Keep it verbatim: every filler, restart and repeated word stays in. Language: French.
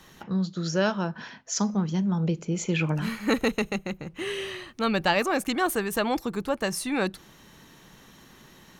onze douze heures, heu, sans qu'on vienne m'embêter ces jours-là. Non, mais tu as raison et ce qui est bien, ça v ça montre que toi, tu assumes, heu, t